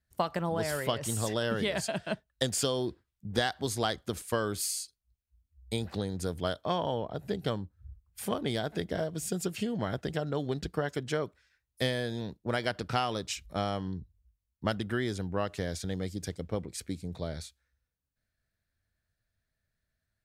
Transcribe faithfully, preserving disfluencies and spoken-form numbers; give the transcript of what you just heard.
fucking hilarious. Was fucking hilarious. Yeah. And so that was like the first inklings of like, oh, I think I'm funny. I think I have a sense of humor. I think I know when to crack a joke. And when I got to college, um, my degree is in broadcast, and they make you take a public speaking class.